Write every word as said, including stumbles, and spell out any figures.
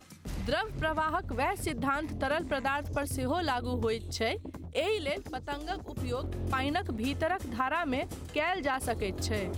द्रव प्रवाहक वैह सिद्धान्त तरल पदार्थ पर सेहो लागू होइत छै, एहि लेल पतंगक उपयोग पानिक भीतरक धारामे कयल जा सकैत छै।